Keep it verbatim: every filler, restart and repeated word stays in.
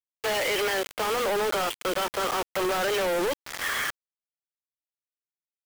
və Ermənistanın onun qarşısında atan addımları nə olub?